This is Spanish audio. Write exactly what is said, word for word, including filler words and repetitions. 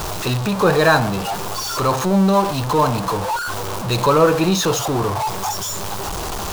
El pico es grande, profundo y cónico, de color gris oscuro.